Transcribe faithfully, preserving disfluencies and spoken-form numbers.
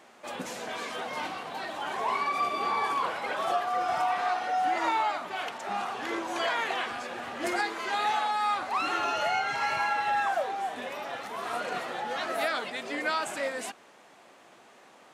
Yo, did you not say this?